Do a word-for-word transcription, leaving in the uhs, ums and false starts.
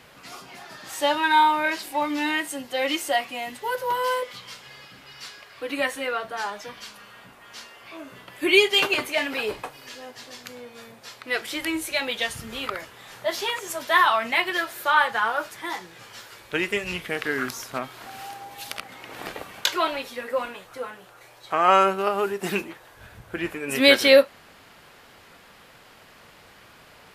Seven hours, four minutes, and thirty seconds. What, what? What do you guys say about that? Who do you think it's gonna be? Justin Bieber. Yep, she thinks it's gonna be Justin Bieber. The chances of that are negative five out of ten. What do you think the new character is, huh? Go on me, Kito. Go on me. Do on me. Uh, who do you think? Who do you think the new character is? It's Mewtwo.